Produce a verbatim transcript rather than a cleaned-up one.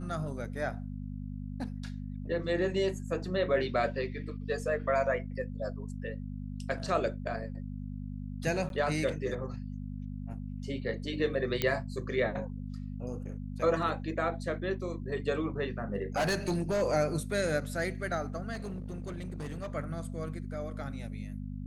ना होगा क्या? ये मेरे लिए सच में बड़ी बात है कि तुम जैसा एक बड़ा राइटर मेरा दोस्त है। अच्छा लगता है। चलो याद करते रहो। ठीक है ठीक है मेरे भैया, शुक्रिया। ओके। और हाँ, किताब छपे तो भेज, जरूर भेजना मेरे पास। अरे तुमको उस पे वेबसाइट पे डालता हूँ मैं, तुमको लिंक भेजूंगा, पढ़ना उसको, और और कहानियां भी हैं।